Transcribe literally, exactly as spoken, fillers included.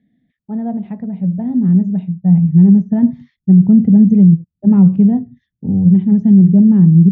وأنا باعمل حاجة باحبها مع ناس باحبها، يعني أنا مثلًا لمّا كنت بانزل الجامعة وكده، وإن إحنا مثلًا نتجمّع نجيب